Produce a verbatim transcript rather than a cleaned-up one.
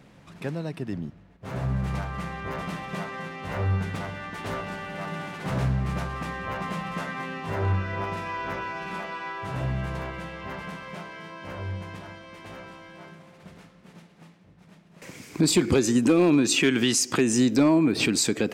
Canal Académie. Monsieur le Président, Monsieur le Vice-président, Monsieur le Secrétaire